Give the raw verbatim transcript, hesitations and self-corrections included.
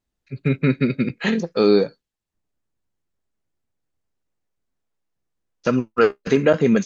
Ừ, xong rồi tiếp đó thì mình